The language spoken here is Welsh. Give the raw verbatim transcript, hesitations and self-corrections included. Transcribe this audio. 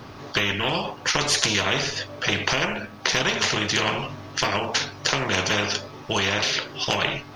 Beno, Trotsgiaeth, Peipen, Cerrig Llwydion, Fawt, Tangnefedd, Wyell, Hoe.